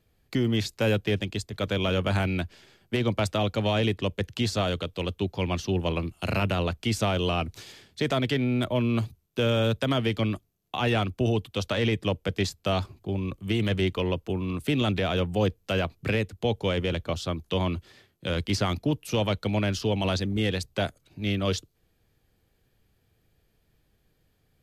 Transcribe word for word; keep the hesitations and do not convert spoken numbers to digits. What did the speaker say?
Kymistä ja tietenkin sitten katsellaan jo vähän viikon päästä alkavaa Elite Loppet-kisaa, joka tuolla Tukholman Sulvallan radalla kisaillaan. Siitä ainakin on ö, tämän viikon ajan puhuttu tuosta Elite Loppetista, kun viime viikonlopun Finlandia-ajon voittaja Brett Poko ei vieläkään ole saanut tuohon ö, kisaan kutsua, vaikka monen suomalaisen mielestä niin olisi